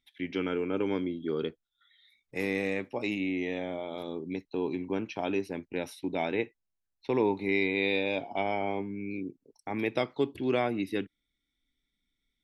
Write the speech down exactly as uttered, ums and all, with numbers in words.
sprigionare un aroma migliore. E poi eh, metto il guanciale sempre a sudare, solo che a, a metà cottura gli si